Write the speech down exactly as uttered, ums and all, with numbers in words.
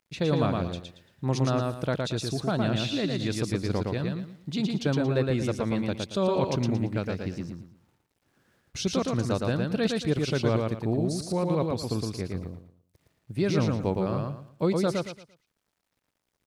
dzisiaj omawiać. Można w trakcie słuchania śledzić je sobie wzrokiem, dzięki czemu lepiej zapamiętać to, o czym mówi katechizm. Przytoczmy zatem treść pierwszego artykułu składu apostolskiego. Wierzę w Boga, Ojca